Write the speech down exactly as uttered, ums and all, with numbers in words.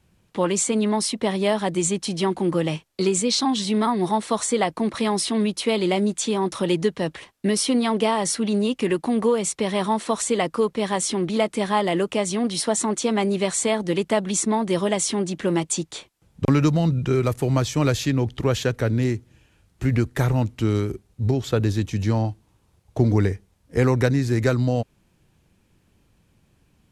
pour l'enseignement supérieur à des étudiants congolais. Les échanges humains ont renforcé la compréhension mutuelle et l'amitié entre les deux peuples. Monsieur Nyanga a souligné que le Congo espérait renforcer la coopération bilatérale à l'occasion du soixantième anniversaire de l'établissement des relations diplomatiques. Dans le domaine de la formation, la Chine octroie chaque année plus de quarante bourses à des étudiants congolais. Elle organise également